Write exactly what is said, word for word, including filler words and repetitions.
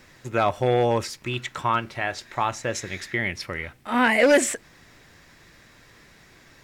the whole speech contest process and experience for you? Uh, it was